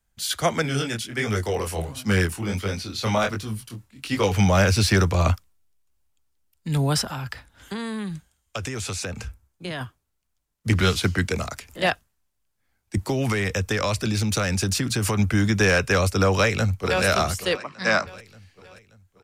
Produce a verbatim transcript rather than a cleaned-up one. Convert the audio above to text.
så kom med nyheden, jeg ved ikke, om det går der for med fuld influenza, så mig, du, du kigger over på mig, og så siger du bare... Noahs ark. Mm. Og det er jo så sandt. Ja. Yeah. Vi bliver nødt til at bygge den ark. Ja. Yeah. Det gode ved, at det er os, der ligesom tager initiativ til at få den bygget, det er, at det er os, der laver reglerne på det den der ark. Ja.